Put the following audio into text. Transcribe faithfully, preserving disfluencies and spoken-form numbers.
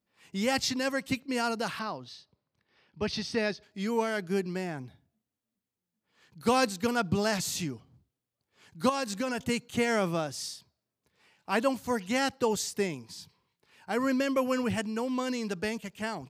Yet she never kicked me out of the house. But she says, you are a good man. God's going to bless you. God's going to take care of us. I don't forget those things. I remember when we had no money in the bank account.